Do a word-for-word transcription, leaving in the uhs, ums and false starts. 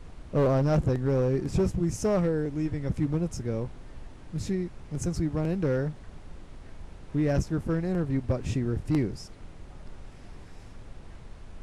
Oh, uh, nothing really. It's just we saw her leaving a few minutes ago. And she, and since we run into her, we asked her for an interview, but she refused.